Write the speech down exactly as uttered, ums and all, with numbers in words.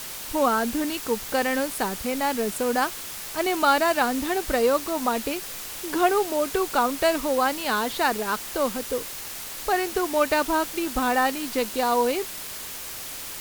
હું આધુનિક ઉપકરણો સાથેના રસોડા અને મારા રાંધણ પ્રયોગો માટે ઘણું મોટું કાઉન્ટર હોવાની આશા રાખતો હતો, પરંતુ મોટાભાગની ભાડાની જગ્યાઓએ